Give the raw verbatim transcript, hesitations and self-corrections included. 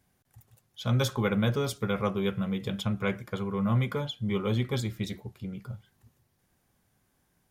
S'han descobert mètodes per a reduir-ne mitjançant pràctiques agronòmiques, biològiques i fisicoquímiques.